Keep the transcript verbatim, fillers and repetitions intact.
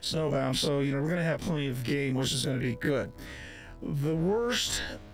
snowbound. So, you know, we're going to have plenty of game, which is going to be good. The worst